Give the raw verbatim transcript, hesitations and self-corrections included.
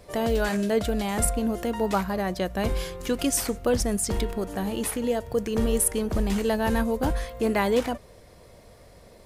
है और अंदर जो नया स्किन होता है वो बाहर आ जाता है, जो कि सुपर सेंसिटिव होता है। इसीलिए आपको दिन में इस क्रीम को नहीं लगाना होगा या डायरेक्ट आप